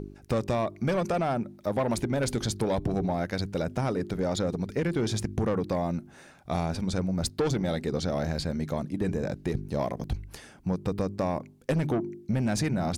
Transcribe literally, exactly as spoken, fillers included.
Tota, meillä on tänään varmasti menestyksestä tullaan puhumaan ja käsittelemään tähän liittyviä asioita, mutta erityisesti pureudutaan äh, semmoiseen mun mielestä tosi mielenkiintoiseen aiheeseen, mikä on identiteetti ja arvot. Mutta tota, ennen kuin mennään sinne asti,